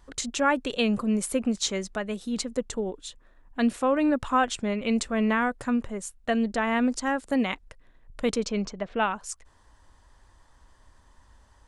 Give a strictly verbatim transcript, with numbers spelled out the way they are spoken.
Doctor dried the ink on the signatures by the heat of the torch, unfolding the parchment into a narrower compass than the diameter of the neck, put it into the flask.